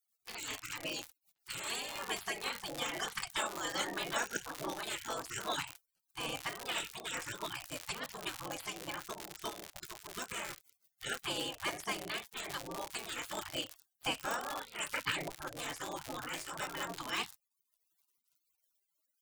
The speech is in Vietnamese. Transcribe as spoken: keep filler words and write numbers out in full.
Tại vì cái bên cân nhắc thì nhà nước phải cho người dân bên đó được hưởng cái nhà ở xã hội. Thì tính ra cái nhà xã hội thì tính nó thu nhập của người sinh thì nó không không không không có cao. Đó thì bên sinh đó là mua cái nhà xã hội thì sẽ có các đại mục hưởng nhà xã hội của hai sáu ba mươi lăm tuổi.